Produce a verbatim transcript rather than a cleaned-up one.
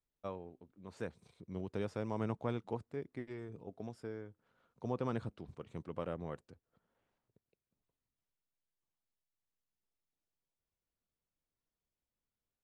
o, o no sé, me gustaría saber más o menos cuál es el coste que, o cómo se, cómo te manejas tú, por ejemplo, para moverte.